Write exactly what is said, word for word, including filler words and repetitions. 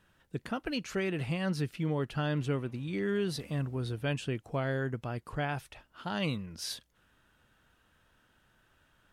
The company traded hands a few more times over the years and was eventually acquired by Kraft Heinz.